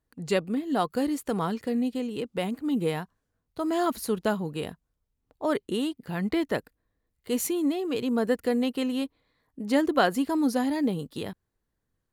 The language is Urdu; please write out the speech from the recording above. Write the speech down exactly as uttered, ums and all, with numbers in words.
جب میں لاکر استعمال کرنے کے لیے بینک میں گیا تو میں افسردہ ہو گیا اور ایک گھنٹے تک کسی نے میری مدد کرنے کے لیے جلد بازی کا مظاہرہ نہیں کیا۔